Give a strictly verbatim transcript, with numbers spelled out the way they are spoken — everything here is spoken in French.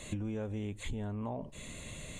Il lui avait écrit un nom